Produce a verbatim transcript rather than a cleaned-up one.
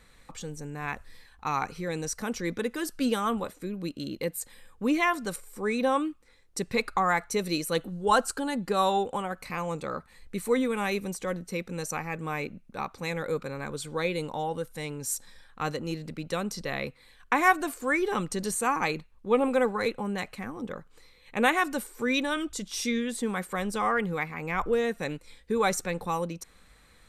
options in that uh, here in this country, but it goes beyond what food we eat. It's, we have the freedom to pick our activities, like what's going to go on our calendar. Before you and I even started taping this, I had my uh, planner open and I was writing all the things uh, that needed to be done today. I have the freedom to decide what I'm going to write on that calendar. And I have the freedom to choose who my friends are and who I hang out with and who I spend quality time